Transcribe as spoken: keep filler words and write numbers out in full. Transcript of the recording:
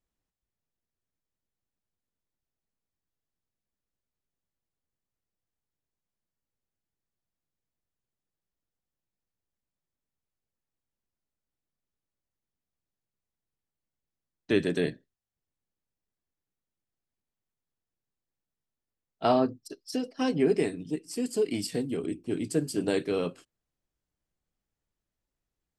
对对对。啊、这这它有一点类，就是说以前有一有一阵子那个